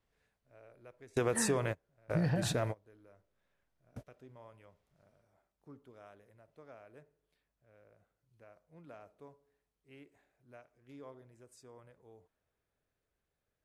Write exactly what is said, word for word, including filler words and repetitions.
uh, la preservazione uh, diciamo, del uh, patrimonio uh, culturale e naturale uh, da un lato e la riorganizzazione o